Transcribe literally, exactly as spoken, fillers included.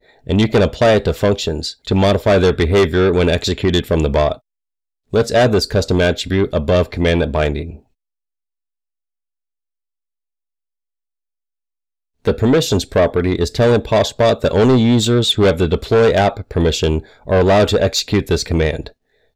and you can apply it to functions to modify their behavior when executed from the bot. Let's add this custom attribute above commandlet binding. The permissions property is telling PoshBot that only users who have the deploy app permission are allowed to execute this command.